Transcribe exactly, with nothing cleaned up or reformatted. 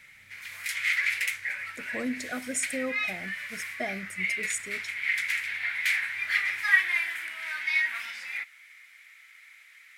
The point of the steel pen was bent and twisted.